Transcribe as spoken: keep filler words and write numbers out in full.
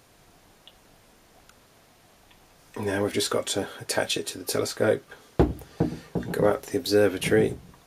Now we've just got to attach it to the telescope and go out to the observatory